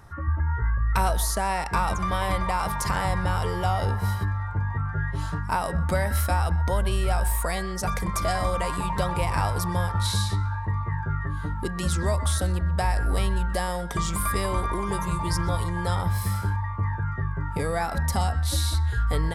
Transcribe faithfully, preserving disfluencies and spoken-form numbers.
Outside, out of mind, out of time, out of love. Out of breath, out of body, out of friends. I can tell that you don't get out as much. With these rocks on your back weighing you down, cause you feel all of you is not enough. You're out of touch, and